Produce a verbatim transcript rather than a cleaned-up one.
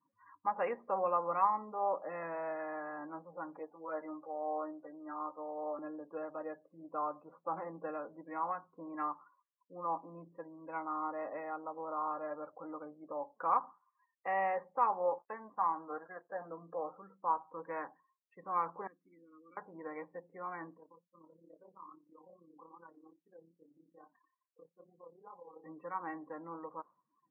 Ma sai, io stavo lavorando e non so se anche tu eri un po' impegnato nelle tue varie attività, giustamente la- di prima mattina uno inizia ad ingranare e a lavorare per quello che gli tocca. E stavo pensando, riflettendo un po' sul fatto che ci sono alcune attività lavorative che effettivamente possono venire pesanti o comunque magari non si pensa e dice questo tipo di lavoro sinceramente non lo faccio